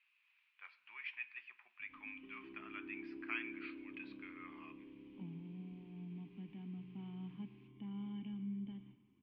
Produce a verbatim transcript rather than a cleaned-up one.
Das durchschnittliche Publikum dürfte allerdings kein geschultes Gehör haben.